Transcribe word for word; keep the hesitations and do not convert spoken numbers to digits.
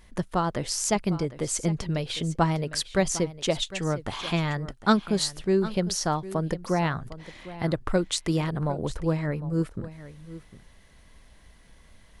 The father seconded this intimation by an expressive gesture of the hand. Uncas threw himself on the ground and approached the animal with wary movement.